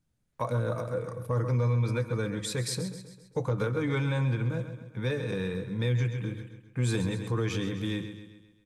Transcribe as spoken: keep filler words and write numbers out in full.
a- e, farkındalığımız ne kadar yüksekse o kadar da yönlendirme ve e, mevcut düzeni, projeyi bir